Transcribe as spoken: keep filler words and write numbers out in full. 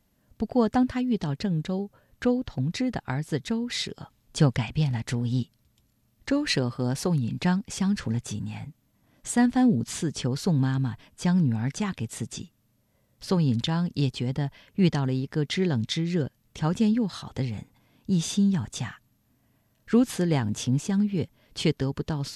不过当他遇到郑州周同之的儿子周舍，就改变了主意。周舍和宋引章相处了几年，三番五次求宋妈妈将女儿嫁给自己。宋引章也觉得遇到了一个知冷知热、条件又好的人，一心要嫁。如此两情相悦，却得不到